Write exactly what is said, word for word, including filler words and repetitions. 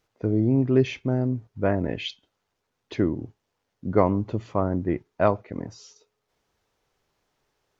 The Englishman vanished, too, gone to find the alchemist.